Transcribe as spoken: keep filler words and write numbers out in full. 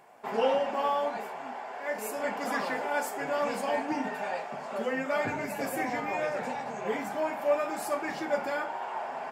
Ball bound. Excellent position. Aspinall is en route to a unanimous decision here. He's going for another submission attempt.